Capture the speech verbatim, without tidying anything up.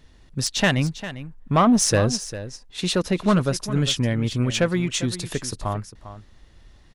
Miss Channing, Miss Channing, Mama says, Mama says she shall take she one shall of us to the missionary meeting, whichever you choose to fix upon.